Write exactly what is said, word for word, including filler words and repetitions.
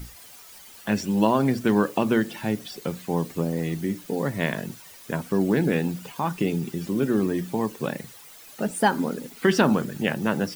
as long as there were other types of foreplay beforehand. Now, for women, talking is literally foreplay. For some women. For some women, yeah, not necessarily.